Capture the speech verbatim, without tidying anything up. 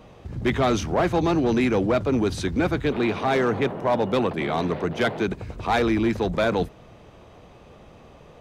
Because riflemen will need a weapon with significantly higher hit probability on the projected highly lethal battlefield.